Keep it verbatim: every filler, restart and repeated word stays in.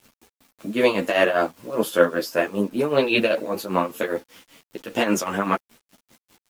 giving a data little service. I mean, you only need that once a month, or it depends on how much